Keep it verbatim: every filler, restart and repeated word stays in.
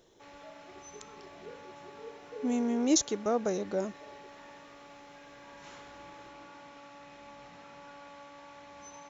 мимимишки баба яга